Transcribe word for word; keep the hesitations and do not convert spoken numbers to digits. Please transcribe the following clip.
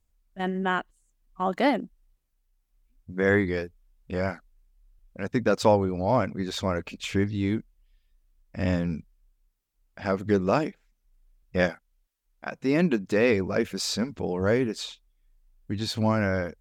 then that's all good. Very good. Yeah. And I think that's all we want. We just want to contribute and have a good life. Yeah. At the end of the day, life is simple, right? It's we just want to